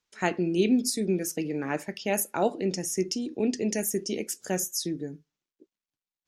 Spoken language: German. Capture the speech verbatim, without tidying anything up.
halten neben Zügen des Regionalverkehrs auch Intercity- und Intercity-Express-Züge.